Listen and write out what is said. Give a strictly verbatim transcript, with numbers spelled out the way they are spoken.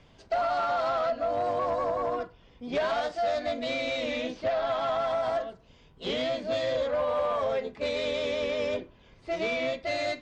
станут ясен місяць, і зіроньки світить